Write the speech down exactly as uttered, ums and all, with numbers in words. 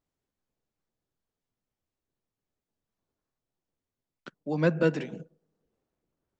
ومات بدري.